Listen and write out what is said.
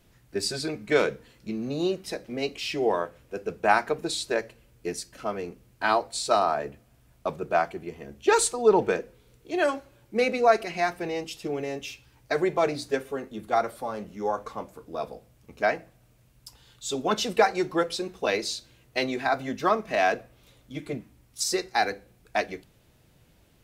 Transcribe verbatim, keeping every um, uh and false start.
This isn't good. You need to make sure that the back of the stick is coming outside of the back of your hand. Just a little bit. You know, maybe like a half an inch to an inch. Everybody's different. You've got to find your comfort level, okay? So once you've got your grips in place and you have your drum pad, you can sit at, a, at your